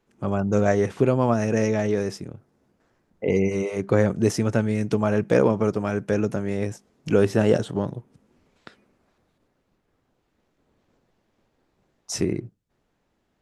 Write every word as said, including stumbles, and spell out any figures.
Mamando gallo, es pura mamadera de gallo, decimos. Eh, coge- decimos también tomar el pelo, bueno, pero tomar el pelo también es, lo dicen allá, supongo. Sí.